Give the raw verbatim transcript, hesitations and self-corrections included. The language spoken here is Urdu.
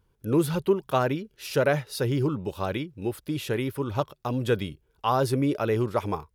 نزہۃ القاری شرح صحیحُ البخاری مفتی شریف الحق امجدی اعظمی علیہ الرحمہ